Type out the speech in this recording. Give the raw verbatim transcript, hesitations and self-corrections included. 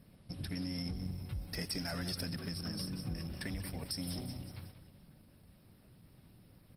twenty thirteen, I registered the business, and then twenty fourteen,